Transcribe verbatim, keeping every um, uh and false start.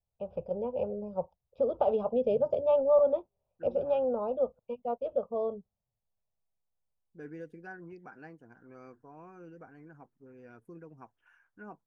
Em phải cân nhắc em học chữ, tại vì học như thế nó sẽ nhanh hơn đấy, em Đúng sẽ rồi ạ. nhanh nói được, nhanh giao tiếp được hơn. Bởi vì là thực ra là như bạn anh chẳng hạn, ờ, có đứa bạn anh nó học về ờ, phương Đông học, nó học